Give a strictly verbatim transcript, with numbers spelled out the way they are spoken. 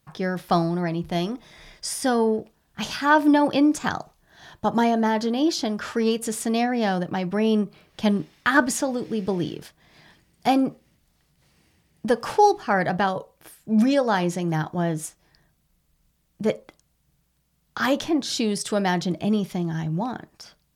your phone or anything. So I have no intel, but my imagination creates a scenario that my brain can absolutely believe. And the cool part about realizing that was that I can choose to imagine anything I want.